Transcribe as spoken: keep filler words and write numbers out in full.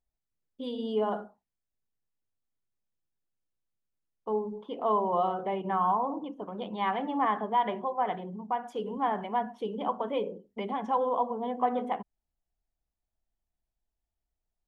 thì ừ, thì ở đấy nó nhịp sống nó nhẹ nhàng ấy, nhưng mà thật ra đấy không phải là điểm tham quan chính, mà nếu mà chính thì ông có thể đến Hàng Châu, ông có coi nhập trạm